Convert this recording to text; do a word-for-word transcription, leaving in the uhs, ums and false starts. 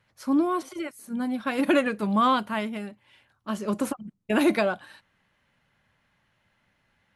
その足で砂に入られると、まあ大変。足落とさなきゃいけないから。